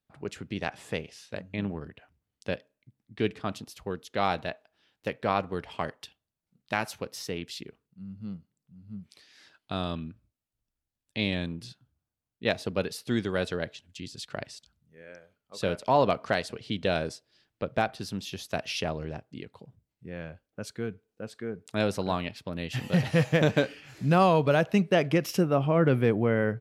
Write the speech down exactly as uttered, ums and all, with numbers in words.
which would be that faith, that inward, that good conscience towards God, that that Godward heart. That's what saves you. Mm-hmm. Mm-hmm. Um, and yeah, so, but it's through the resurrection of Jesus Christ. Yeah. Okay. So it's all about Christ, what he does, but baptism's just that shell or that vehicle. Yeah, that's good. That's good. That was a long explanation, but no, but I think that gets to the heart of it, where